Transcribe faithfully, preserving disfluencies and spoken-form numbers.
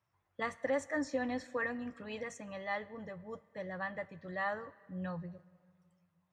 Las tres canciones fueron incluidas en el álbum debut de la banda titulado "Novio".